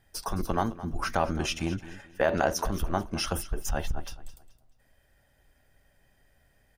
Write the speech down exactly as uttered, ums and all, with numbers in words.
Konsonantenbuchstaben bestehen, werden als Konsonantenschrift bezeichnet.